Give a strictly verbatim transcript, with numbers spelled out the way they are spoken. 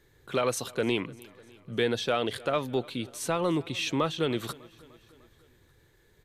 כלל השחקנים. בין השאר נכתב בו כי צר לנו כי שמה של הנבחרת